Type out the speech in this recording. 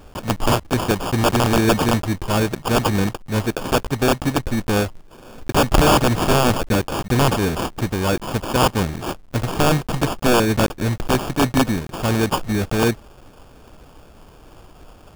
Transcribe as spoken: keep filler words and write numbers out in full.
The past perception is in the private judgment, not acceptable to the tutor. It implies himself that dangerous to the rights of sovereigns, and affirms to display that implicit obedience highlights the affair.